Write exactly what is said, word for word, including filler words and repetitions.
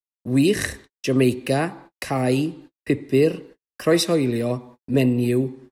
wych, Jamaica, cai, pupur, croeshoelio, menyw,